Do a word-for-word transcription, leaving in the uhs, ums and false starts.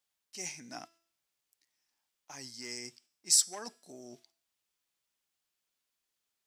कहना। आइए इस वर्ड को